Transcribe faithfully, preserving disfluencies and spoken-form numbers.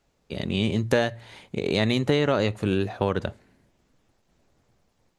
يعني انت يعني انت ايه رأيك في الحوار ده؟